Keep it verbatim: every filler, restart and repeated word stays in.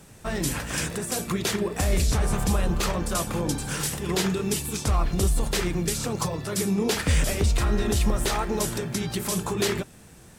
Deshalb preach you, ey, scheiß auf meinen Konterpunkt. Die Runde nicht zu starten ist doch gegen dich schon Konter genug. Ey, ich kann dir nicht mal sagen, ob der Beat hier von Kollege